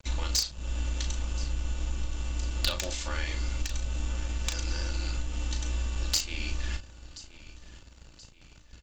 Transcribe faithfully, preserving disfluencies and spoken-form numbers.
sequence, double frame, and then the T.